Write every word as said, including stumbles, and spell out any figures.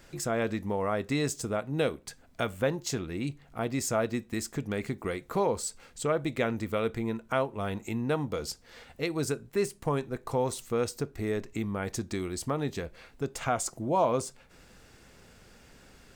I added more ideas to that note. Eventually, I decided this could make a great course, so I began developing an outline in Numbers. It was at this point the course first appeared in my to-do list manager. The task was